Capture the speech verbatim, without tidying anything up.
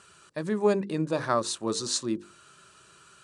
Everyone in the house was asleep.